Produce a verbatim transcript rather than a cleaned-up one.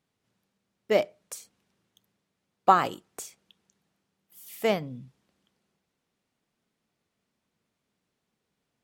bit, bite, fin.